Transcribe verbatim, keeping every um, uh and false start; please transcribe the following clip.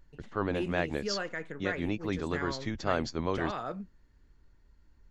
with permanent magnets, like yet uniquely delivers two times the motor's job.